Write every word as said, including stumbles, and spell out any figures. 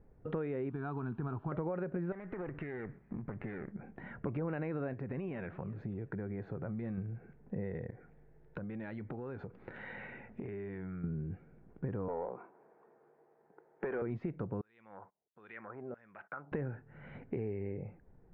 Estoy ahí pegado con el tema de los cuatro acordes precisamente porque porque porque es una anécdota entretenida en el fondo. Sí, yo creo que eso también eh, también hay un poco de eso. Eh, pero pero insisto, podríamos podríamos irnos en bastantes eh,